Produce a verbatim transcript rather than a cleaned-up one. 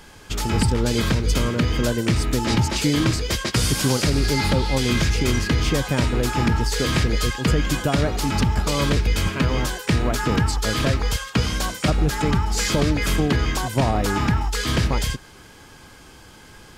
To Mister Lenny Fontana for letting me spin these tunes. If you want any info on these tunes, check out the link in the description. It will take you directly to Karmic Power Records, okay? Uplifting, soulful vibe. Practical.